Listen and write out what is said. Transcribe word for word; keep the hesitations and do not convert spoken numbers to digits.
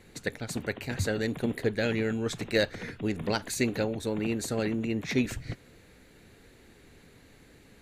Masterclass and Picasso, then come Cardonia and Rustica with Black Cinco also on the inside, Indian Chief.